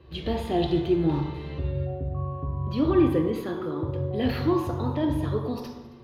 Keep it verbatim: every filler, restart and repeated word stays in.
du passage des témoins. Durant les années cinquante, la France entame sa reconstruction.